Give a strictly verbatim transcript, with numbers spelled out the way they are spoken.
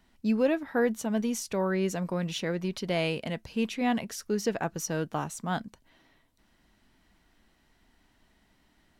You would have heard some of these stories I'm going to share with you today in a Patreon exclusive episode last month.